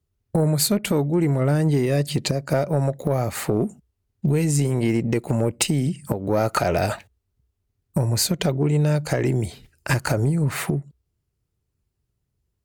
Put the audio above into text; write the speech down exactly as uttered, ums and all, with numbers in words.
Omusota oguli mu langi eya kitaka omukwafu gwezingiridde ku muti ogwakala. Omusota gulina akalimi akamyufu.